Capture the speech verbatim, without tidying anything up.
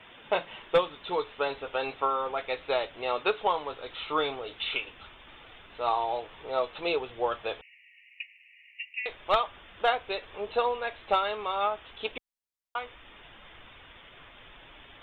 those are too expensive, and for, like I said, you know, this one was extremely cheap. So, you know, to me it was worth it. Well, that's it. Until next time, uh, keep your eye.